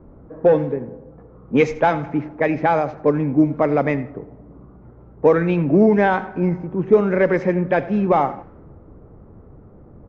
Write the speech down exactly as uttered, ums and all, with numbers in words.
responden ni están fiscalizadas por ningún parlamento, por ninguna institución representativa